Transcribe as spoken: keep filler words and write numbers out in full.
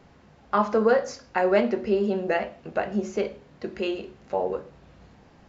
Afterwards I went to pay him back but he said to pay it forward